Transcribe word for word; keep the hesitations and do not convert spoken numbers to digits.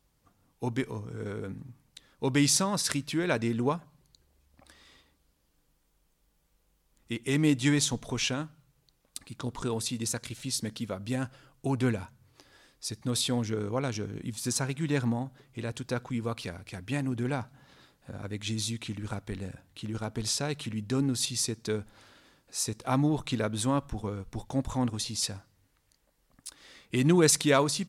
obé- euh, obéissance rituelle à des lois, et aimer Dieu et son prochain, qui comprend aussi des sacrifices, mais qui va bien au-delà. Cette notion, je, voilà, je, il faisait ça régulièrement, et là tout à coup il voit qu'il y a, qu'il y a bien au-delà, euh, avec Jésus qui lui, rappelle, qui lui rappelle ça, et qui lui donne aussi cette, euh, cet amour qu'il a besoin pour, euh, pour comprendre aussi ça. Et nous, est-ce qu'il y a aussi